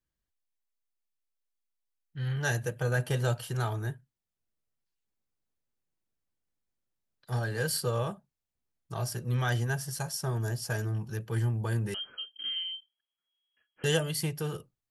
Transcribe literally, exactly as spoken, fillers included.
Hum, é, dá pra dar aquele toque final, né? Olha só. Nossa, imagina a sensação, né? Saindo depois de um banho dele. Eu já me sinto.